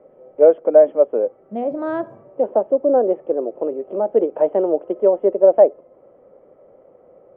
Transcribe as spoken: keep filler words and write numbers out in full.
よろしくお願いします。お願いします。では早速なんですけれども、この雪まつり開催の目的を教えてください。